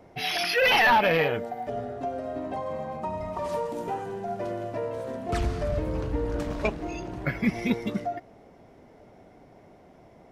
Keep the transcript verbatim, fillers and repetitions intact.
Shit out of him!